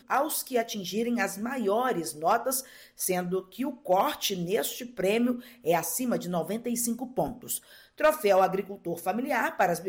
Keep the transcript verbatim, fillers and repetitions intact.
aos que atingirem as maiores notas, sendo que o corte neste prêmio é acima de noventa e cinco pontos. Troféu Agricultor Familiar para as